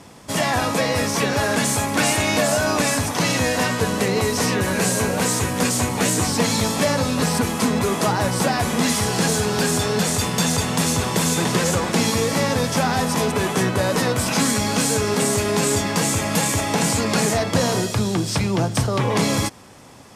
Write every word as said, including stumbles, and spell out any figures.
I told